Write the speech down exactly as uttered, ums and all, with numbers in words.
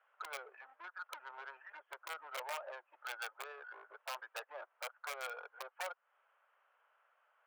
Une des choses que je me réjouis, c'est que nous avons ainsi préservé le, le sang italien, parce que les forces